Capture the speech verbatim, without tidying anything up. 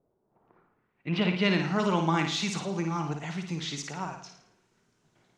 And yet again, in her little mind, she's holding on with everything she's got.